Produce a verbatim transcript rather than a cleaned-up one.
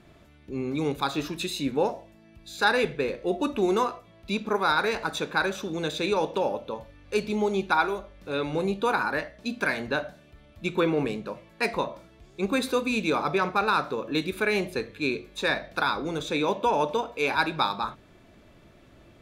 in una fase successiva sarebbe opportuno di provare a cercare su una sei otto otto e di monitorare, eh, monitorare i trend di quel momento. Ecco, in questo video abbiamo parlato le differenze che c'è tra una sei otto otto e Alibaba.